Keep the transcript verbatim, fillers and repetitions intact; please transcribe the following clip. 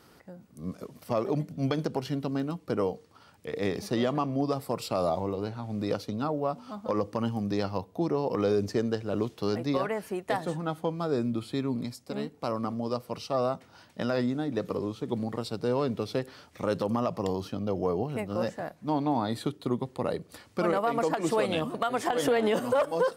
Un, un veinte por ciento menos, pero eh, se llama muda forzada. O lo dejas un día sin agua, uh-huh. o los pones un día oscuro, o le enciendes la luz todo el Ay, día. Pobrecitas. Eso es una forma de inducir un estrés ¿Mm? para una muda forzada en la gallina y le produce como un reseteo, entonces retoma la producción de huevos. ¿Qué entonces, cosa? No, no, hay sus trucos por ahí. Pero bueno, vamos al sueño, vamos al sueño. Nos vamos